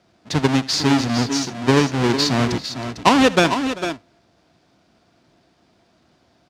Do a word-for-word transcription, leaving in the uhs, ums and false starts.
to the next season. It's very, very exciting. I'll head back.